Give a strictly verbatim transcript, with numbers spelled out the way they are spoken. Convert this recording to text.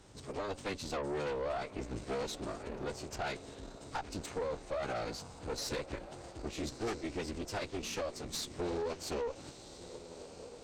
But one of the features I really like is the burst mode. It lets you take up to twelve photos per second, which is good because if you're taking shots of sports or